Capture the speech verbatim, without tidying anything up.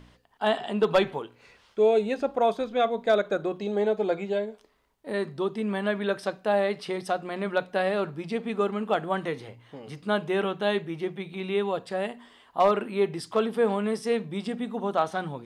and the bipole. तो ये सब प्रोसेस में आपको क्या लगता है, दो तीन महीना तो लग ही जाएगा? दो तीन महीना भी लग सकता है, छः सात महीने भी लगता है। और बीजेपी गवर्नमेंट को एडवांटेज है, जितना देर होता है बीजेपी के लिए वो अच्छा है। और ये डिस्क्वालीफाई होने से बीजेपी को बहुत आसान हो गया।